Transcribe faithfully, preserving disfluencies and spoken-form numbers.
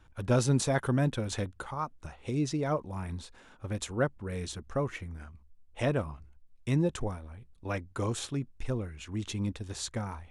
A dozen Sacramentos had caught the hazy outlines of its rep rays approaching them, head-on, in the twilight, like ghostly pillars reaching into the sky.